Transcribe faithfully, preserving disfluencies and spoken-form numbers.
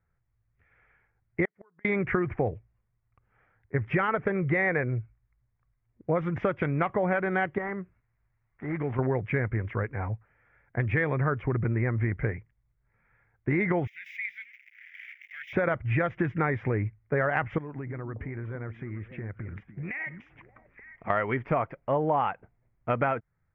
If we're being truthful, if Jonathan Gannon wasn't such a knucklehead in that game, the Eagles are world champions right now, and Jalen Hurts would have been the M V P. The Eagles this season are set up just as nicely. They are absolutely going to repeat as N F C East champions. Next! All right, we've talked a lot about